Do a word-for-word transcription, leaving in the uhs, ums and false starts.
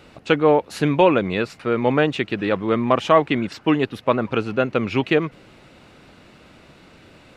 czego symbolem jest w momencie, kiedy ja byłem marszałkiem i wspólnie tu z panem prezydentem Żukiem